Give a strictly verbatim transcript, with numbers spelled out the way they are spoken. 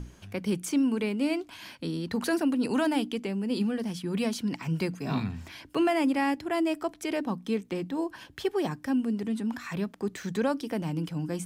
그러니까 데친물에는 이 독성 성분이 우러나 있기 때문에 이물로 다시 요리하시면 안 되고요. 음. 뿐만 아니라 토란의 껍질을 벗길 때도 피부 약한 분들은 좀 가렵고 두드러기가 나는 경우가 있습니다.